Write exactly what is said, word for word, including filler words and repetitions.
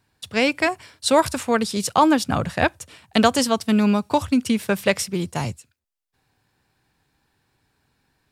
spreken zorgt ervoor dat je iets anders nodig hebt. En dat is wat we noemen cognitieve flexibiliteit.